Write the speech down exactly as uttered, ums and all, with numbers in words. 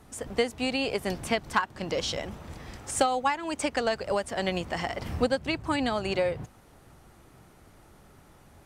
This beauty is in tip-top condition. So why don't we take a look at what's underneath the hood? With a three point oh liter